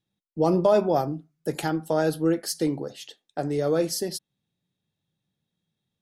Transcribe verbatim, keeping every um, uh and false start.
One by one, the campfires were extinguished, and the oasis